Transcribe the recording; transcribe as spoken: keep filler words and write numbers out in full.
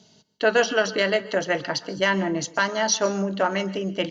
Todos los dialectos del castellano en España son mutuamente inteligibles.